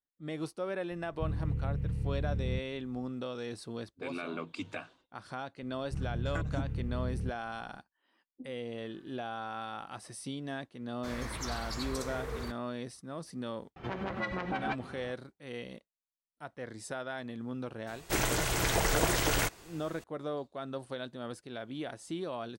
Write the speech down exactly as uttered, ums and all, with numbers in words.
Me gustó ver a Helena Bonham Carter fuera del mundo de su esposo. De la loquita. Ajá, que no es la loca, que no es la, eh, la asesina, que no es la viuda, que no es, ¿no? Sino una mujer eh, aterrizada en el mundo real. No recuerdo cuándo fue la última vez que la vi así, o